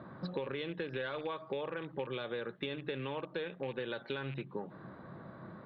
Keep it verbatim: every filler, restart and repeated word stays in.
Las corrientes de agua corren por la vertiente norte o del Atlántico.